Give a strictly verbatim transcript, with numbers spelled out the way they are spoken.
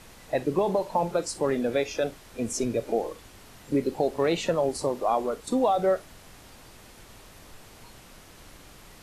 at the Global Complex for Innovation in Singapore, with the cooperation also of our two other